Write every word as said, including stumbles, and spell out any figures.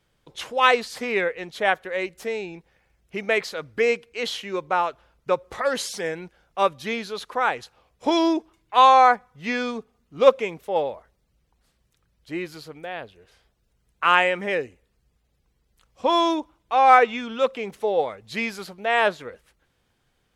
Twice here in chapter eighteen, he makes a big issue about the person of Jesus Christ. Who are you looking for? Jesus of Nazareth. I am he. Who are you looking for? Jesus of Nazareth.